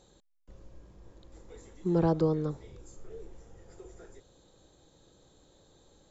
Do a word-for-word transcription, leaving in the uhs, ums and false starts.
марадона